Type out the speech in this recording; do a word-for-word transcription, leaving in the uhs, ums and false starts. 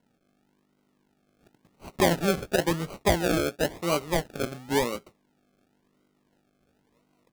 Скажи, чтобы не вставали это все завтра сделать.